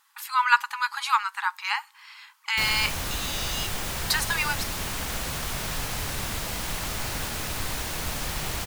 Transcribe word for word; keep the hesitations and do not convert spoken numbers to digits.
trafiłam lata temu, jak chodziłam na terapię i często miałem